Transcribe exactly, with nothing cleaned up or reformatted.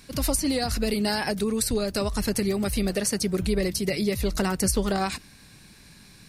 تفاصيل أخبارنا، الدروس توقفت اليوم في مدرسة بورقيبة الابتدائية في القلعة الصغرى.